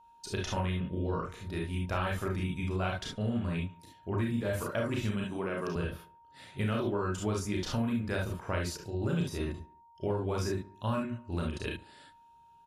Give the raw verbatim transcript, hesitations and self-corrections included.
atoning work? Did he die for the elect only, or did he die for every human who would ever live? In other words, was the atoning death of Christ limited, or was it unlimited?